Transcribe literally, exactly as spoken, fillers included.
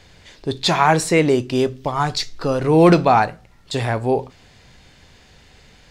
तो चार से लेके पाँच करोड़ बार जो है वो